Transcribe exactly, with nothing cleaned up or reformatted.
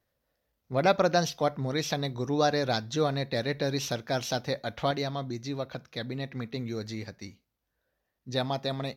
વડાપ્રધાન સ્કોટ મોરિસને ગુરુવારે રાજ્યો અને ટેરેટરી સરકાર સાથે અઠવાડિયામાં બીજી વખત કેબિનેટ મિટિંગ યોજી હતી, જેમાં તેમણે